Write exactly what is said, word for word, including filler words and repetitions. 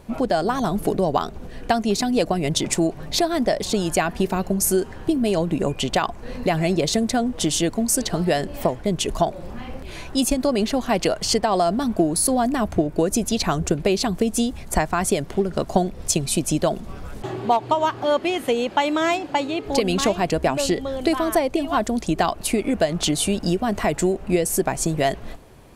部的拉朗府落网。当地商业官员指出，涉案的是一家批发公司，并没有旅游执照。两人也声称只是公司成员，否认指控。 一千多名受害者是到了曼谷素万纳普国际机场准备上飞机，才发现扑了个空，情绪激动。这名受害者表示，对方在电话中提到去日本只需一万泰铢，约四百新元。